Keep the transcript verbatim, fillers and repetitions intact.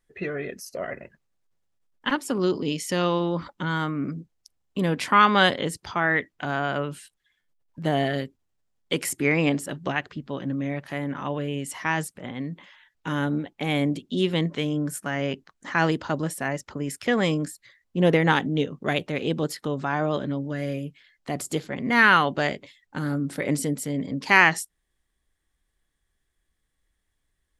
period started? Absolutely. So, um, you know, trauma is part of the experience of Black people in America and always has been. Um, and even things like highly publicized police killings, you know, they're not new, right? They're able to go viral in a way that's different now. But um, for instance, in, in Cass,